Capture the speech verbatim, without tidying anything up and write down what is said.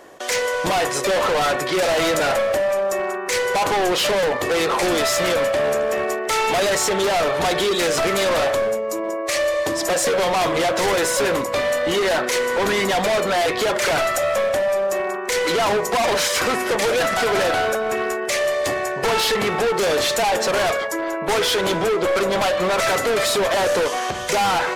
Мать сдохла от героина, папа ушел, да и хуй с ним. Моя семья в могиле сгнила. Спасибо, мам, я твой сын. Е, у меня модная кепка. Я упал с табуретки, блядь. Больше не буду читать рэп, больше не буду принимать наркоту всю эту. Да,